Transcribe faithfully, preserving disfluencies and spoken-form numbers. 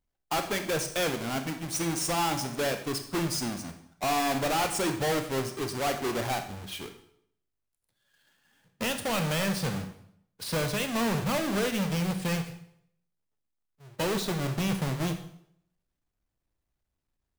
I think that's evident. I think you've seen signs of that this preseason. Um, but I'd say both is, is likely to happen this year. Antoine Manson says, hey, Mo, how ready do you think Bosa will be for week